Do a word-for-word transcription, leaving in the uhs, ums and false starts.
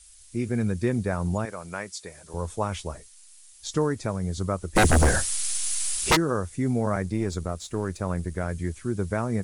even in the dimmed down light on nightstand or a flashlight. Storytelling is about the people there. Here are a few more ideas about storytelling to guide you through the valiant